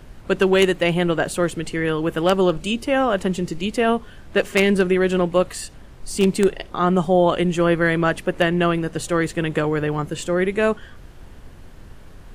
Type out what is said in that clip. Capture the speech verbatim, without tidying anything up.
but the way that they handle that source material with a level of detail, attention to detail, that fans of the original books seem to, on the whole, enjoy very much, but then knowing that the story's going to go where they want the story to go.